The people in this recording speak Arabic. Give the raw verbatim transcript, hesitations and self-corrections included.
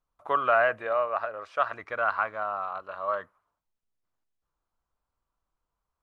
كله عادي، اه رشح لي كده حاجة على هواك.